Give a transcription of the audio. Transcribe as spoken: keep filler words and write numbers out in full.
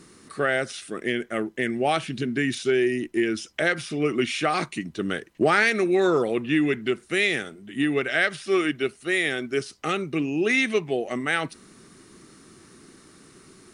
Democrats in, uh, in Washington, D C is absolutely shocking to me. Why in the world you would defend, you would absolutely defend this unbelievable amount